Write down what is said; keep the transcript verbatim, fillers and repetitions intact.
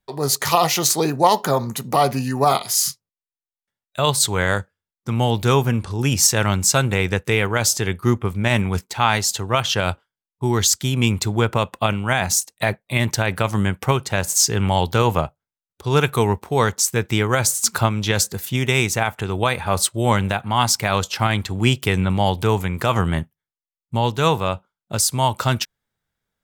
was cautiously welcomed by the U S. Elsewhere, the Moldovan police said on Sunday that they arrested a group of men with ties to Russia who were scheming to whip up unrest at anti-government protests in Moldova. Politico reports that the arrests come just a few days after the White House warned that Moscow is trying to weaken the Moldovan government. Moldova, a small country